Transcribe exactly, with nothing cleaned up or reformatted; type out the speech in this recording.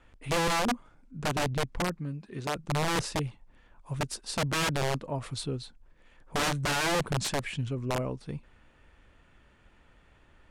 He knew that a department is at the mercy of its subordinate officers, who have their own conceptions of loyalty.